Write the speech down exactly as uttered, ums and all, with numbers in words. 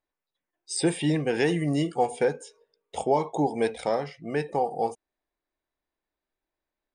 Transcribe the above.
Ce film réunit en fait trois courts-métrages mettant en